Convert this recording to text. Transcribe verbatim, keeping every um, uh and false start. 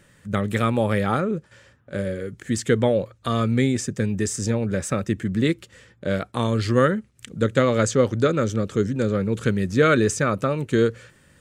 dans le Grand Montréal, euh, puisque, bon, en mai, c'était une décision de la santé publique. Euh, en juin, Dr Horacio Arruda, dans une entrevue dans un autre média, a laissé entendre que